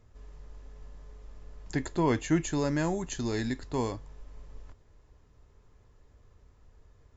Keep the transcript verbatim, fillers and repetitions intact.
ты кто чучело мяучело или кто